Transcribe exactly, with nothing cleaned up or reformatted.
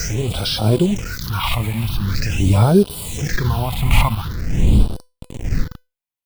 Die Unterscheidung nach verwendetem Material und gemauertem Verband.